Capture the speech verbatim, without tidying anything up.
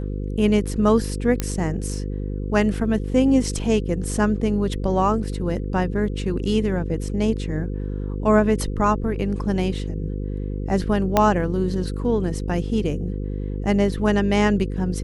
in its most strict sense, when from a thing is taken something which belongs to it by virtue either of its nature or of its proper inclination, as when water loses coolness by heating, and as when a man becomes